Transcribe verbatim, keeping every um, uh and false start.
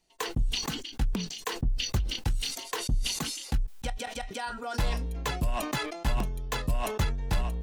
Yeah, yeah, yeah, yeah, running. Uh, uh, uh, uh.